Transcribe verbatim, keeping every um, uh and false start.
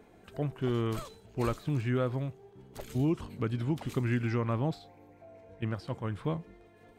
Je pense que pour l'action que j'ai eue avant ou autre, bah dites-vous que comme j'ai eu le jeu en avance, et merci encore une fois,